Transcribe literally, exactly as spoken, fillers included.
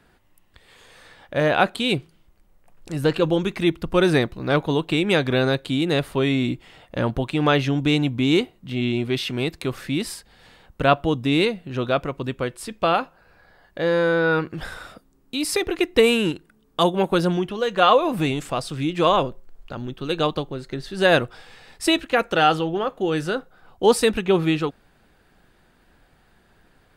É, aqui, esse daqui é o Bomb Crypto, por exemplo, né? Eu coloquei minha grana aqui, né? Foi é, um pouquinho mais de um B N B de investimento que eu fiz para poder jogar, para poder participar. É... E sempre que tem alguma coisa muito legal, eu venho e faço vídeo, ó, tá muito legal tal coisa que eles fizeram. Sempre que atrasa alguma coisa, ou sempre que eu vejo